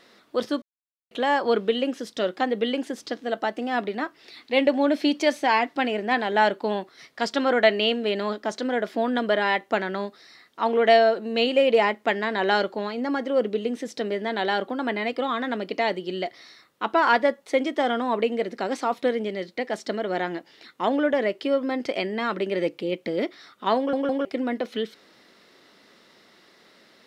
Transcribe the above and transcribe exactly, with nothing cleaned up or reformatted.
ஒரு சூப்பர் ஒரு building system இருக்குது. அந்த பில்டிங் சிஸ்டத்தில் பார்த்தீங்க அப்படின்னா ரெண்டு மூணு ஃபீச்சர்ஸ் ஆட் பண்ணியிருந்தா நல்லாயிருக்கும். கஸ்டமரோட நேம் வேணும், கஸ்டமரோட ஃபோன் நம்பர் ஆட் பண்ணணும், அவங்களோட மெயில் ஐடி ஆட் பண்ணால் நல்லாயிருக்கும். இந்த மாதிரி ஒரு பில்டிங் சிஸ்டம் இருந்தால் நல்லாயிருக்கும் நம்ம நினைக்கிறோம். ஆனால் நம்மக்கிட்ட அது இல்லை. அப்போ அதை செஞ்சு தரணும் அப்படிங்கிறதுக்காக சாஃப்ட்வேர் இன்ஜினியர்கிட்ட கஸ்டமர் வராங்க. அவங்களோட ரெக்யூர்மெண்ட் என்ன அப்படிங்கிறத கேட்டு அவங்க உங்களுக்கு ரெக்யூர்மெண்ட்டை ஃபில்